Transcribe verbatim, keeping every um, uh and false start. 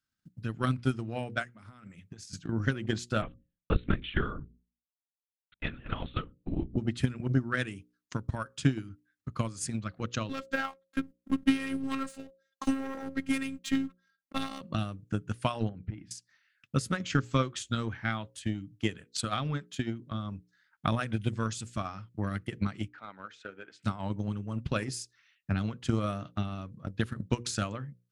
that run through the wall back behind me. This is really good stuff. Let's make sure. And, and also, we'll be tuning, we'll be ready for part two, because it seems like what y'all left out would be a wonderful beginning to uh, uh, the, the follow-on piece. Let's make sure folks know how to get it. So I went to, um, I like to diversify where I get my e-commerce so that it's not all going to one place. And I went to a, a, a different bookseller,